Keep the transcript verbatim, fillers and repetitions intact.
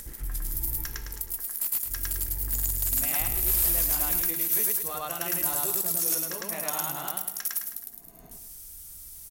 ਮੈਂ ਇਸ ਮੈਦਾਨੀ ਡਿਸ਼ ਵਿੱਚ ਸਵਾਦਾਂ ਦੇ ਨਾਜ਼ੁਕ ਸੰਤੁਲਨ ਤੋਂ ਹੈਰਾਨ ਹਾਂ।